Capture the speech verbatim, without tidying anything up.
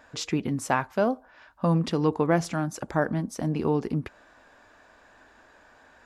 Street in Sackville, home to local restaurants, apartments, and the old Imp-